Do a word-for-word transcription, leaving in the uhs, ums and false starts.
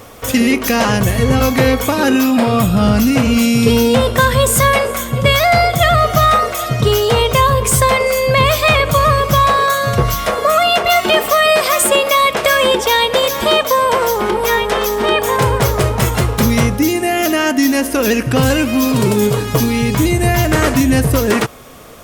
ঠিকানে লগে পারু মোহনী কি কহে শুন দিল রূপা কি ডাক শুন মেহবুবা মুই বিউটিফুল হাসিনা তুই জানি থেবো তুই দিনে না দিনে সর করবু তুই দিনে না দিনে সর